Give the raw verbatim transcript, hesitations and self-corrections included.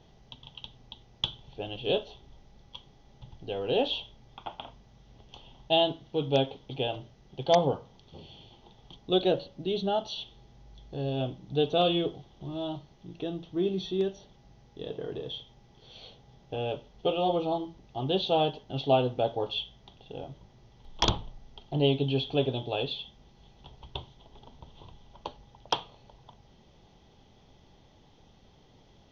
Finish it. There it is. And put back again the cover. Look at these nuts. Um, they tell you, well, you can't really see it. Yeah, there it is. Uh, put it always on on this side and slide it backwards. So, and then you can just click it in place.